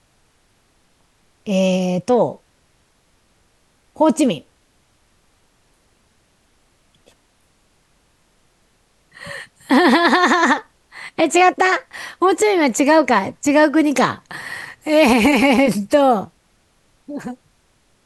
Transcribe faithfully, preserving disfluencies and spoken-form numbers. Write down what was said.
えーと、ホーチミン。え、違った。ホーチミンは違うか。違う国か。えーっと、